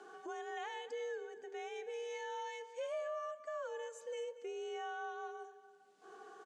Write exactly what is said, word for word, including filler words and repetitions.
What'll I do with the baby, oh, if he won't go to sleep, oh?